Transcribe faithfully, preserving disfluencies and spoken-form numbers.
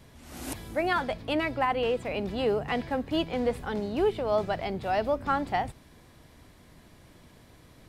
Bring out the inner gladiator in you and compete in this unusual but enjoyable contest.